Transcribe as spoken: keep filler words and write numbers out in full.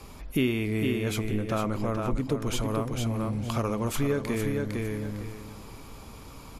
Y, y eso, que intentaba mejorar un poquito, pues ahora pues un jarro de agua fría que, que